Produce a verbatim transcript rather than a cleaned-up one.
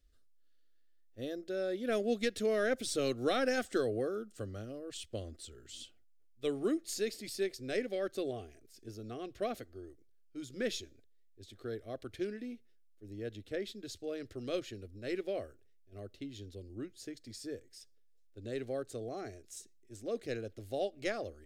And, uh, you know, we'll get to our episode right after a word from our sponsors. The Route sixty-six Native Arts Alliance is a nonprofit group whose mission is to create opportunity for the education, display, and promotion of Native art and artisans on Route sixty-six. The Native Arts Alliance is located at the Vault Gallery